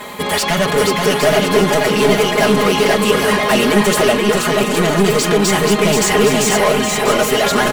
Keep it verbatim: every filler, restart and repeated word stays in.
Tras cada producto y cada alimento que viene del campo y de la tierra, Alimentos de la Vida, la llena muy despensa, rica en salud y sabor. Conoce las marcas.